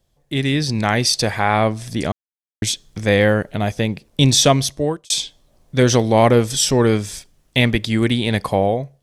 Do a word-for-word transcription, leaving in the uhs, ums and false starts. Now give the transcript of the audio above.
it is nice to have the umpires there. And I think in some sports, there's a lot of sort of ambiguity in a call.